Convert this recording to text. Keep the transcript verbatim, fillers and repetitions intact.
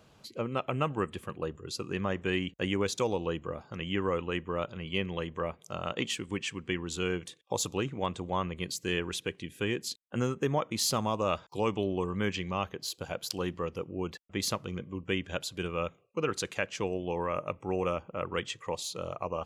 a, n- a number of different Libras, that there may be a U S dollar Libra and a Euro Libra and a Yen Libra, uh, each of which would be reserved possibly one-to-one against their respective fiats. And then there might be some other global or emerging markets, perhaps Libra, that would be something that would be perhaps a bit of a, whether it's a catch-all or a, a broader uh, reach across uh, other